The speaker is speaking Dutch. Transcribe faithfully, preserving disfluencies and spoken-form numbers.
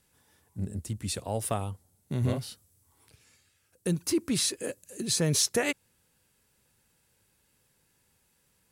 een, een typische alfa mm-hmm. was? Een typisch uh, zijn stijl.